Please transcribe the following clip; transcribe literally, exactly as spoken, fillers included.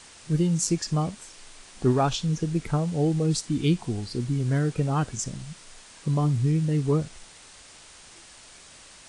Within six months, the Russians had become almost the equals of the American artisans among whom they worked.